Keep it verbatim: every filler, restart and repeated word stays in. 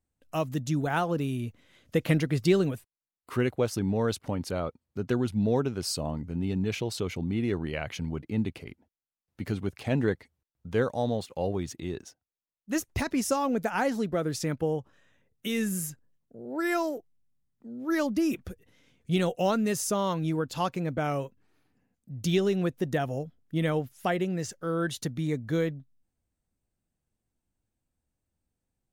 of the duality that Kendrick is dealing with. Critic Wesley Morris points out that there was more to this song than the initial social media reaction would indicate. Because with Kendrick, there almost always is. This peppy song with the Isley Brothers sample is real, real deep. You know, on this song, you were talking about dealing with the devil, you know, fighting this urge to be a good